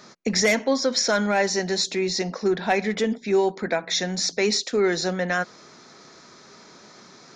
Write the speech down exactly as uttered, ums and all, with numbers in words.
Examples of Sunrise industries include hydrogen fuel production, space tourism and